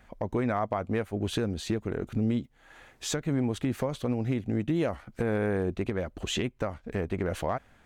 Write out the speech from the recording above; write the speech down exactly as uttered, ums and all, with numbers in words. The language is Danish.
og gå ind og arbejde mere fokuseret med cirkulær økonomi, så kan vi måske fostre nogle helt nye idéer. Det kan være projekter, det kan være forretninger.